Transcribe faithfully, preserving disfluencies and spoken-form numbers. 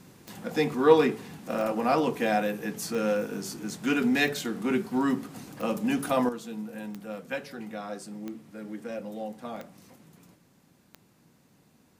I think really, uh, when I look at it, it's uh, as, as good a mix or good a group of newcomers and, and uh, veteran guys and we, that we've had in a long time.